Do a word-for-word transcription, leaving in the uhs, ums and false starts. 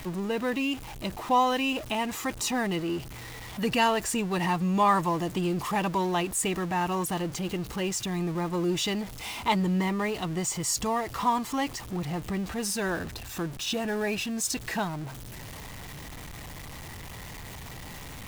liberty, equality, and fraternity. The galaxy would have marveled at the incredible lightsaber battles that had taken place during the Revolution, and the memory of this historic conflict would have been preserved for generations to come.